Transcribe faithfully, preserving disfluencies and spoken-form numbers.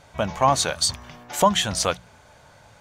process. Functions such